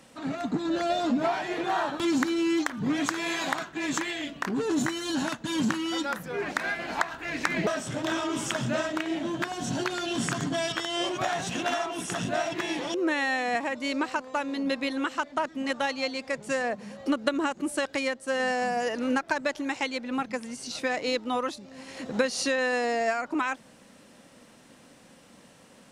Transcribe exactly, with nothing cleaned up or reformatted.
باش حنا مستخدمين وباش حنا مستخدمين وباش حنا مستخدمين. هذه محطة من ما بين المحطات النضالية اللي كتنظمها تنسيقية النقابات المحلية بالمركز الاستشفائي بن رشد. باش راكم عارفين